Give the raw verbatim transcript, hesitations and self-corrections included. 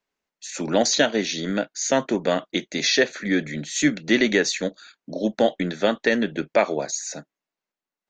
Sous l'Ancien Régime, Saint-Aubin était chef-lieu d'une subdélégation groupant une vingtaine de paroisses.